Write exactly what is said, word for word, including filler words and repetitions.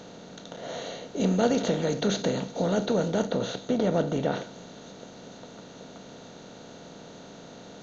Inbaditzen gaituzte, olatuan datoz, pila bat dira.